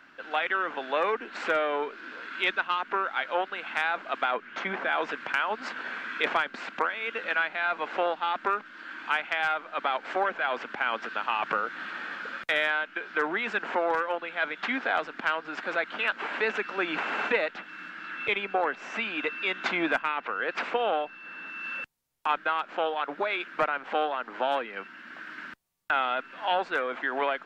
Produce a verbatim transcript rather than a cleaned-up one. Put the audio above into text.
lighter of a load, so in the hopper I only have about two thousand pounds. If I'm sprayed and I have a full hopper, I have about four thousand pounds in the hopper. And the reason for only having two thousand pounds is because I can't physically fit any more seed into the hopper. It's full. I'm not full on weight, but I'm full on volume. Uh, also, if you're like,